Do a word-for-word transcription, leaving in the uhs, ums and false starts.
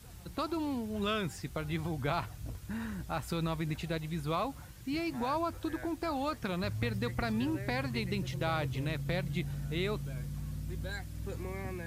todo um lance para divulgar a sua nova identidade visual e é igual a tudo quanto é outra, né? Perdeu, para mim, perde a identidade, né? Perde eu...